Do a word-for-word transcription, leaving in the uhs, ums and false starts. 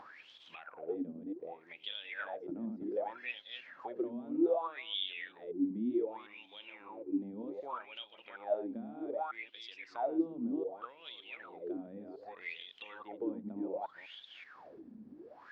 barrudo, me quiero dedicar a eso, ¿no? Simplemente fui probando y vi un buen negocio, una buena oportunidad acá, me fui especializando, me gustó y bueno, cada vez todo el tiempo estamos